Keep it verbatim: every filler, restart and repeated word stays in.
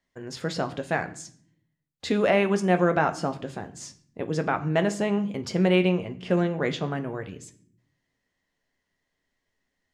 for self-defense. two A was never about self-defense. It was about menacing, intimidating, and killing racial minorities.